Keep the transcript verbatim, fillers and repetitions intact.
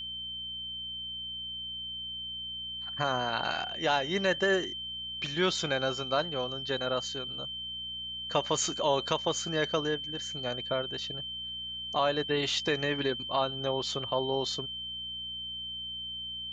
Ha, ya yine de biliyorsun en azından ya onun jenerasyonunu. Kafası o kafasını yakalayabilirsin yani kardeşini. Ailede işte ne bileyim anne olsun, hala olsun.